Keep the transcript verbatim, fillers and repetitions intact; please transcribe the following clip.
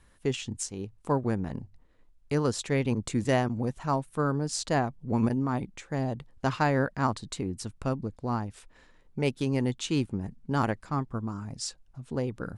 efficiency for women, illustrating to them with how firm a step woman might tread the higher altitudes of public life, making an achievement, not a compromise, of labor.